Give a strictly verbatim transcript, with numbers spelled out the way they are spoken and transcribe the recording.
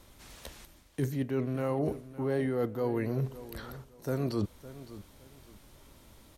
If you don't know where you are going, then the